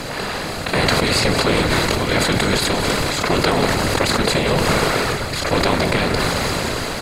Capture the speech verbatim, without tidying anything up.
And we simply, all we have to do is to scroll down, press continue, scroll down again.